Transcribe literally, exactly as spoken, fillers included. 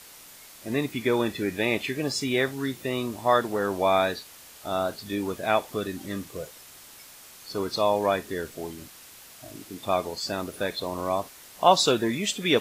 And then if you go into advanced, you're going to see everything hardware-wise uh, to do with output and input. So it's all right there for you. Uh, you can toggle sound effects on or off. Also, there used to be a